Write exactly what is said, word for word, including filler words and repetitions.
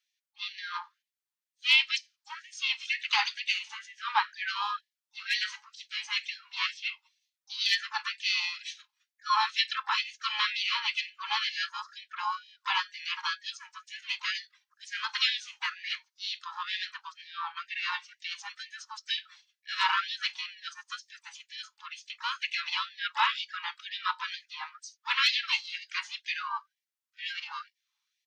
Bueno, sí, pues chance sí, fíjate que ahorita que dices eso me acuerdo, igual hace poquito hice de que un viaje y haz de cuenta que como fui a otro país con una amiga de que ninguna de las dos compró para tener datos, entonces literal, o sea, no teníamos internet y pues obviamente pues no, no cargaba el G P S, entonces justo agarramos de que en los estos puestecitos turísticos de que había un mapa y con el puro mapa nos guiamos. Bueno, ella me guió casi, pero, pero digo,